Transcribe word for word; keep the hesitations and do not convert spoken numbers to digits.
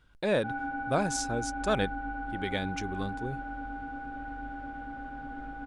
Ed, Bass has done it, he began jubilantly.